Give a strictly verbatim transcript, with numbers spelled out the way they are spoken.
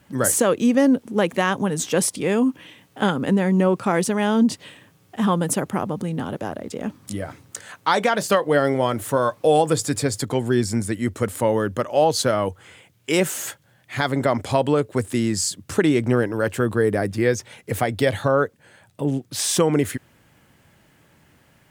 Right. So even like that, when it's just you um, and there are no cars around, helmets are probably not a bad idea. Yeah. I got to start wearing one for all the statistical reasons that you put forward, but also if having gone public with these pretty ignorant and retrograde ideas, if I get hurt, so many few